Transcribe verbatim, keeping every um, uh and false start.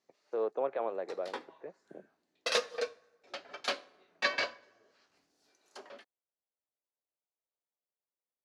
তো তোমার কেমন লাগে বাগান করতে?